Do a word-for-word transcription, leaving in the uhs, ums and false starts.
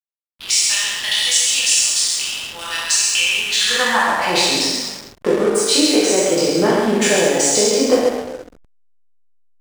With our patient, the board's chief executive, Matthew Traylor, stated that